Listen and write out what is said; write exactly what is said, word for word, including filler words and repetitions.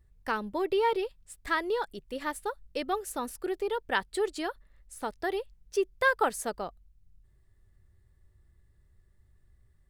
କାମ୍ବୋଡିଆରେ ସ୍ଥାନୀୟ ଇତିହାସ ଏବଂ ସଂସ୍କୃତିର ପ୍ରାଚୁର୍ଯ୍ୟ ସତରେ ଚିତ୍ତାକର୍ଷକ।